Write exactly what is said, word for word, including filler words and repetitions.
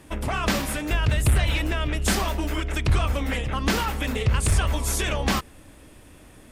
Problems, and now they're saying I'm in trouble with the government. I'm loving it. I shoveled shit on my